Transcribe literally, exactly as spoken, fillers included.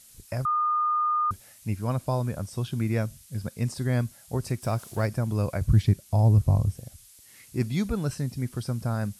ever. And if you want to follow me on social media, there's my Instagram or TikTok right down below. I appreciate all the follows there. If you've been listening to me for some time,